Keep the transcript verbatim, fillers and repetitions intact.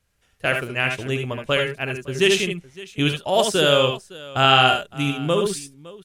tied for the National League among players at his position. He was also uh, the most